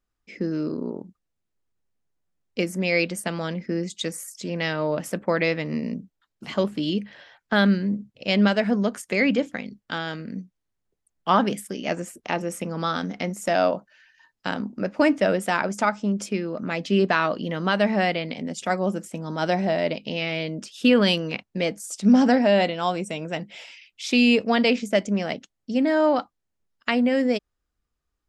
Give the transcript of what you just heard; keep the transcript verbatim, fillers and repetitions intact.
who is married to someone who's just, you know, supportive and healthy. Um, and motherhood looks very different, um, obviously, as a, as a single mom. And so um, my point, though, is that I was talking to my G about, you know, motherhood and, and the struggles of single motherhood and healing amidst motherhood and all these things. And she, one day she said to me, like, you know, I know that